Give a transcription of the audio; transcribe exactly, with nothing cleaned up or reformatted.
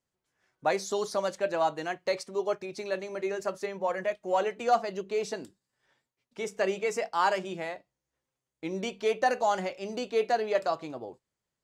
भाई सोच समझकर जवाब देना। टेक्स्ट बुक और टीचिंग लर्निंग मटेरियल सबसे इंपॉर्टेंट है। क्वालिटी ऑफ एजुकेशन किस तरीके से आ रही है, इंडिकेटर कौन है, indicator we are talking about.